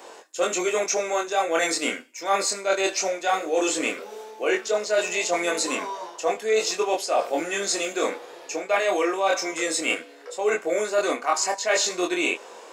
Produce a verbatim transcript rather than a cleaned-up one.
전 조계종 총무원장 원행스님, 중앙승가대 총장 월우스님, 월정사주지 정념스님, 정토의 지도법사 법륜스님 등 종단의 원로와 중진스님, 서울 봉은사 등 각 사찰 신도들이